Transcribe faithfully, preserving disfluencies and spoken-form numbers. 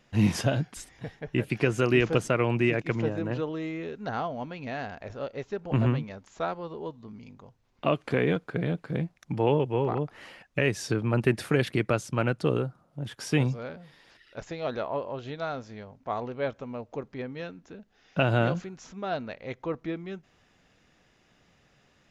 Exato. E ficas ali E, a faz, passar um dia a e, e caminhar, fazemos né? ali. Não, amanhã. É, só- é sempre um- Uhum. amanhã, de sábado ou de domingo. Ok, ok, ok. Boa, boa, Pá, boa. É isso, mantém-te fresco aí para a semana toda. Acho que pois sim. é. Assim, olha, ao, ao ginásio, pá, liberta-me o corpo e a mente. E ao Aham. fim de semana é corpo e a mente